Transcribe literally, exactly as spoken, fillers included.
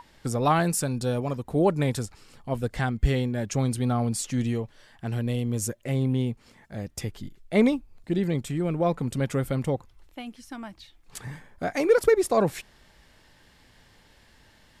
Alliance, and uh, one of the coordinators of the campaign uh, joins me now in studio, and her name is Amy uh, Teki. Amy, good evening to you and welcome to Metro F M Talk. Thank you so much. Uh, Amy, let's maybe start off